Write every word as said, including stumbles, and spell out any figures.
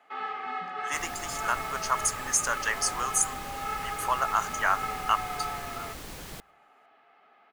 Lediglich Landwirtschaftsminister James Wilson blieb volle acht Jahre im Amt.